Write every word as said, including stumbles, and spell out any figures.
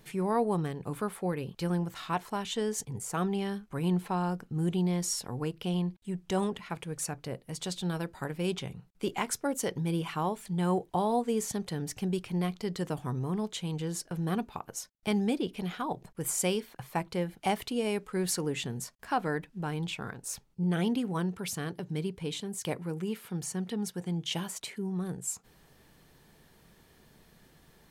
If you're a woman over forty dealing with hot flashes, insomnia, brain fog, moodiness, or weight gain, you don't have to accept it as just another part of aging. The experts at MIDI Health know all these symptoms can be connected to the hormonal changes of menopause, and MIDI can help with safe, effective, F D A-approved solutions covered by insurance. ninety-one percent of MIDI patients get relief from symptoms within just two months.